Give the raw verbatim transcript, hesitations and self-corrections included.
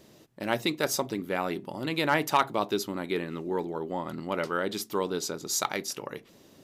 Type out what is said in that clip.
And I think that's something valuable. And again, I talk about this when I get into World War One and whatever. I just throw this as a side story.